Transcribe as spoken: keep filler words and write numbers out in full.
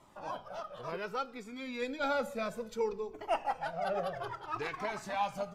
राजा साहब किसी ने ये नहीं कहा सियासत छोड़ दो। देखा सियासत